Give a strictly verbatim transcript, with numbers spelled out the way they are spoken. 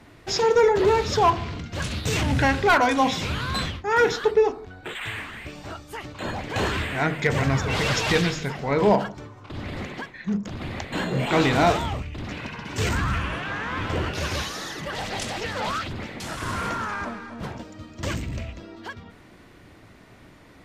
¡Ser del universo! Ok, claro, hay dos. ¡Ah, estúpido! Vean qué buenas gráficas tiene este juego. Con calidad.